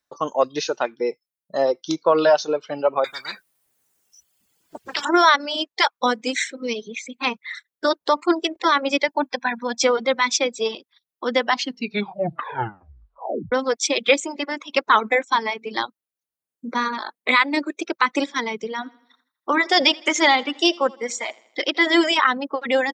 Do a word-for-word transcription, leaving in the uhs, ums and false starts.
তখন অদৃশ্য থাকবে, কি করলে আসলে ফ্রেন্ডরা ভয় পাবে? ধরো আমি একটা অদৃশ্য হয়ে গেছি, হ্যাঁ, তো তখন কিন্তু আমি যেটা করতে পারবো যে ওদের বাসায় যে ওদের বাসা থেকে হচ্ছে ড্রেসিং টেবিল থেকে পাউডার ফালাই দিলাম বা রান্নাঘর থেকে পাতিল ফালাই দিলাম। ওরা তো দেখতেছে না এটা কি করতেছে, তো এটা যদি আমি করি ওরা